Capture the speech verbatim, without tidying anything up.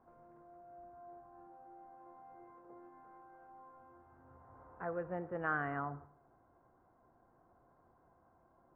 I was in denial.